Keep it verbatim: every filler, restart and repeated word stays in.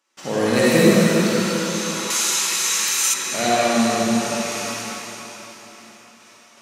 or anything. Um,